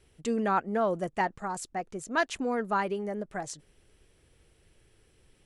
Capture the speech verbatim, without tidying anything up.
do not know that that prospect is much more inviting than the present.